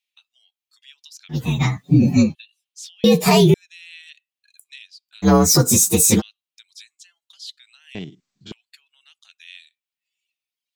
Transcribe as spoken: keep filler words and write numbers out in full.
みたいな、うんうん、そういう待遇で、ね、あの、処置してしまっても全然おかしくない状況の中で、